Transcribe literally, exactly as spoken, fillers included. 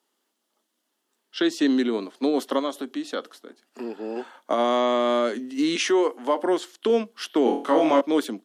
шесть-семь миллионов. Ну, страна сто пятьдесят, кстати. Угу. А, и еще вопрос в том, что кого мы относим